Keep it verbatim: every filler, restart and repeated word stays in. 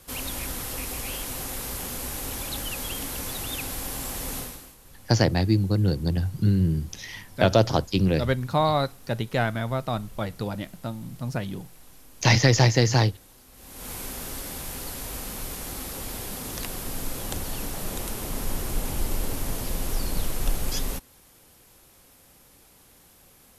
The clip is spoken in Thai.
ถ้าใส่ไม้วิ่งมันก็เหนื่อยเหมือนกันนะอืมแล้วก็ถอดจริงเลยแต่เป็นข้อกติกาไหมว่าตอนปล่อยตัวเนี่ยต้องต้องใส่อยู่ใส่ใส่ใส่ใส่ใส่